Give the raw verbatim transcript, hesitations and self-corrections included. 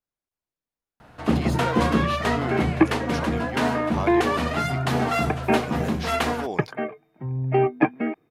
Diese natürlichen Höhlen wurden schon im jüngeren Paläolithikum von Menschen bewohnt.